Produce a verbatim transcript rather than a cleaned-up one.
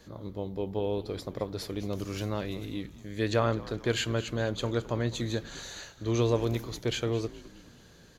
No, bo, bo, bo to jest naprawdę solidna drużyna i, i wiedziałem, ten pierwszy mecz miałem ciągle w pamięci, gdzie dużo zawodników z pierwszego